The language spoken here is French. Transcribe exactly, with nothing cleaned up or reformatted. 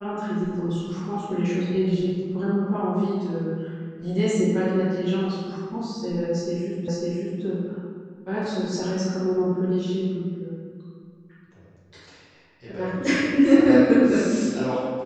pas très vite en souffrance ou les choses et j'ai vraiment pas envie de l'idée c'est pas de mettre les gens en souffrance, c'est, heu, c'est juste c'est juste, heu, ouais, ce ça reste quand même un peu léger donc heu Bon. Et bah, voilà. écoute, heu, alors